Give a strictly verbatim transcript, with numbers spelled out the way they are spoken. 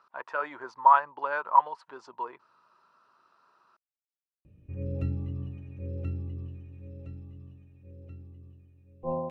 I tell you, his mind bled almost visibly.